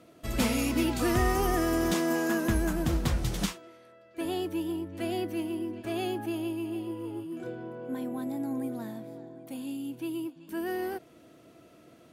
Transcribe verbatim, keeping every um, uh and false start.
Baby blue, baby, baby, baby, my one and only love, baby blue.